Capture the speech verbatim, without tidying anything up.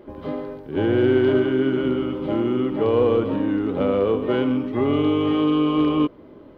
If to God you have been true,